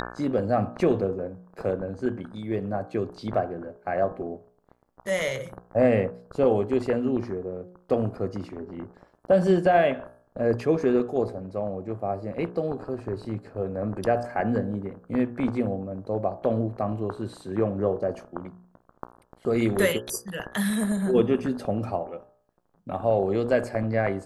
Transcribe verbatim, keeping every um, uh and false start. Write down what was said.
基本上救的人可能是比医院那救几百个人还要多。对，哎，所以我就先入学了动物科技学系。但是在呃求学的过程中，我就发现，哎，动物科学系可能比较残忍一点，因为毕竟我们都把动物当作是食用肉在处理，所以我就我就去重考了，然后我又再参加一